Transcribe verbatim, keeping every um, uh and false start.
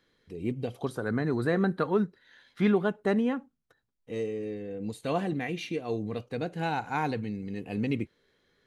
يبدأ في كورس ألماني. وزي ما انت قلت، في لغات تانية آه، مستواها المعيشي او مرتباتها اعلى من من الالماني